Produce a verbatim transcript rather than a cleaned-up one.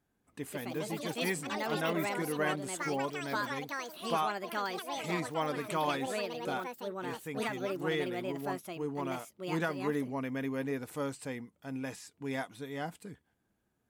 defenders. He just isn't. I know he's good around the squad and everything, but he's one of the guys. He's one of the guys that you're thinking really we want to. We don't really want him anywhere near the first team unless we absolutely have to.